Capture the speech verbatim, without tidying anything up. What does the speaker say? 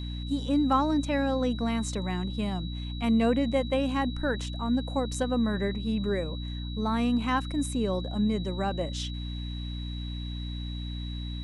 He involuntarily glanced around him and noted that they had perched on the corpse of a murdered Hebrew, lying half-concealed amid the rubbish.